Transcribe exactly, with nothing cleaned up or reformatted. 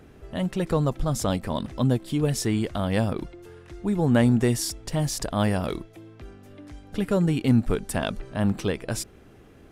and click on the plus icon on the Q S E I O. We will name this Test I O. Click on the Input tab and click Assign.